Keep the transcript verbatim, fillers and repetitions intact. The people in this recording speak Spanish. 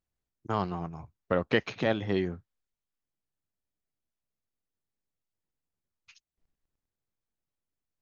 No, no, no. Pero ¿qué, qué, qué he elegido?